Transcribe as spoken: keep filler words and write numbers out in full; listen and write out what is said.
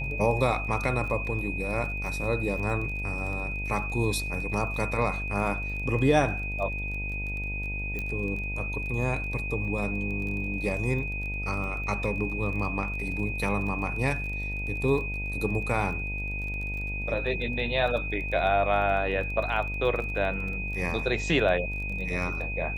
Oh enggak, makan apapun juga asal jangan uh, rakus, maaf katalah uh, berlebihan. Oh. Itu takutnya pertumbuhan janin uh, atau hubungan mama ibu calon mamanya itu kegemukan. Berarti intinya lebih ke arah ya teratur dan ya. Nutrisi lah ya, ini ya. Dijaga.